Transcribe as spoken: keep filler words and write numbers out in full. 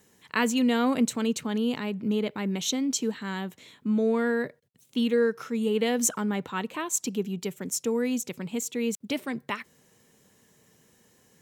As you know, in twenty twenty, I made it my mission to have more theater creatives on my podcast to give you different stories, different histories, different backgrounds.